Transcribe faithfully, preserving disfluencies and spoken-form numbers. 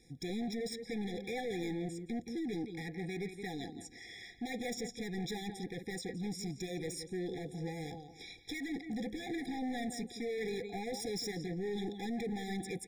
dangerous criminal aliens, including aggravated felons. My guest is Kevin Johnson, professor at U C Davis School of Law. Kevin, the Department of Homeland Security also said the ruling undermines its